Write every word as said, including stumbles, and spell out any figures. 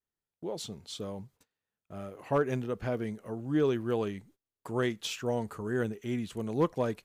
Wilson. So uh, Hart ended up having a really, really great, strong career in the eighties when it looked like